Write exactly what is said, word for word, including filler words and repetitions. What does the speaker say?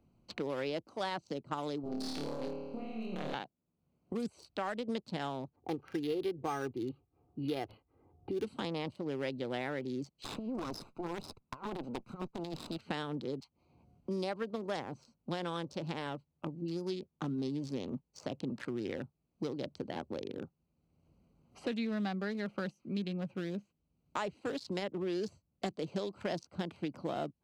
story, a classic Hollywood story. Uh, Ruth started Mattel and created Barbie, yet, due to financial irregularities, she was forced out of the company she founded. Nevertheless, went on to have a really amazing second career. We'll get to that later. So do you remember your first meeting with Ruth? I first met Ruth at the Hillcrest Country Club